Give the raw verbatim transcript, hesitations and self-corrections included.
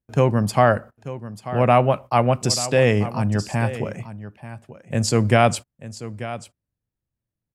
Pilgrim's heart. Pilgrim's heart. Lord, I want I want to Lord, stay I want, I want on your pathway. On your pathway. And so God's and so God's